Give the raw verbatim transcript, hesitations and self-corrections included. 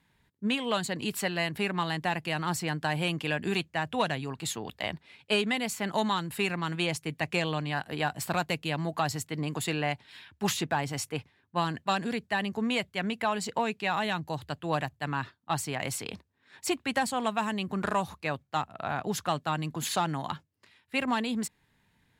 milloin sen itselleen firmalleen tärkeän asian tai henkilön yrittää tuoda julkisuuteen. Ei mene sen oman firman viestintäkellon ja, ja strategian mukaisesti niin kuin silleen pussipäisesti, vaan, vaan yrittää niin kuin miettiä, mikä olisi oikea ajankohta tuoda tämä asia esiin. Sitten pitäisi olla vähän niin kuin rohkeutta, äh, uskaltaa niin kuin sanoa. Firmojen ihmiset